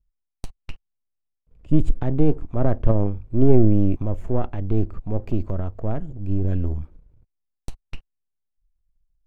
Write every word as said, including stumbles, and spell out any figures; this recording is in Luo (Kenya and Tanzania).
Kich adek maratong' nie wi mafua adek mokiko rakwar gi ralum.